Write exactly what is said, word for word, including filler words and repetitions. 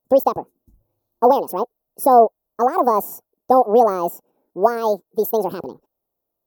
Three-stepper. Awareness, right? So a lot of us don't realize why these things are happening.